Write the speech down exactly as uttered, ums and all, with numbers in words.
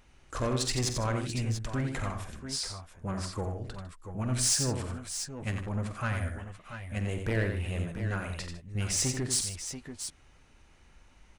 closed his body in three coffins, one of gold, one of silver, and one of iron, and they buried him at night in a secret space.